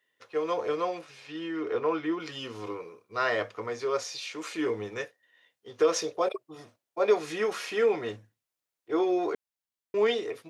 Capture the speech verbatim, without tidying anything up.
Porque eu não eu não vi eu não li o livro na época, mas eu assisti o filme, né. Então, assim, quando eu quando eu vi o filme, eu mui